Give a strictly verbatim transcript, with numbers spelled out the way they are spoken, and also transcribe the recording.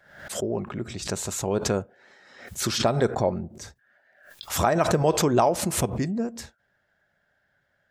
froh und glücklich, dass das heute zustande kommt. Frei nach dem Motto Laufen verbindet.